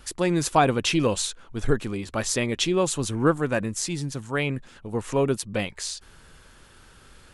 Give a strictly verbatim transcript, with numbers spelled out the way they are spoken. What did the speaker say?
explained his fight of Acheloos with Hercules by saying Acheloos was a river that in seasons of rain overflowed its banks.